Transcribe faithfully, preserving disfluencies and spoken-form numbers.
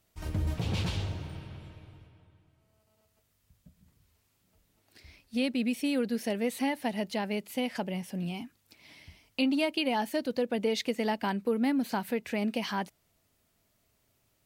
ये BBC Urdu service है। फरहत जावेद से खबरें सुनिए। इंडिया की रियासत उत्तर प्रदेश के जिला कानपुर में मुसाफिर ट्रेन के हादसे